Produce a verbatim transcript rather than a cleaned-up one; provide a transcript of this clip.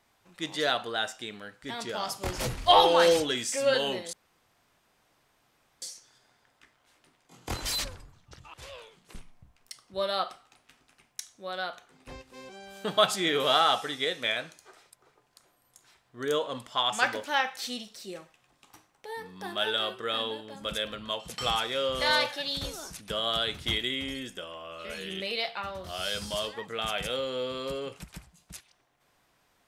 Good job, Last Gamer. Good How job. Is it? Oh my Holy goodness. smokes. What up? What up? What's you? Ah, pretty good, man. Real impossible. Markiplier kitty kill. My love, bro. My name is Markiplier. Die, kitties. Die, kitties. Die. You made it out. I am Markiplier.